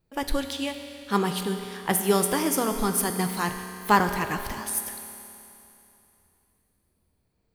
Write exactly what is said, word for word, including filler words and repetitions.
و ترکیه همکنون از یازده هزار و پانصد نفر فراتر رفته است.